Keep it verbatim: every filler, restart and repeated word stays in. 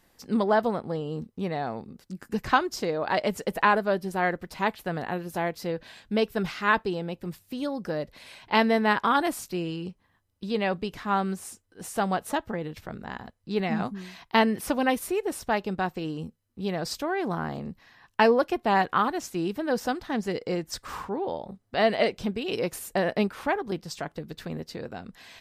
malevolently, you know, come to. It's it's out of a desire to protect them and out of a desire to make them happy and make them feel good. And then that honesty, you know, becomes somewhat separated from that, you know? Mm-hmm. And so when I see the Spike and Buffy, you know, storyline, I look at that honesty, even though sometimes it, it's cruel and it can be ex- uh, incredibly destructive between the two of them.